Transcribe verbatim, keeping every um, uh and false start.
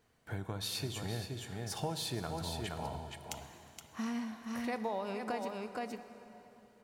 별과 시 중에, 시 중에 서시 낭송하고 싶어. 아, 그래 뭐 여기까지 여기까지